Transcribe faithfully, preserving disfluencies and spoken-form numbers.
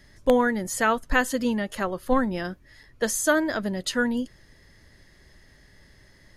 Born in South Pasadena, California, the son of an attorney,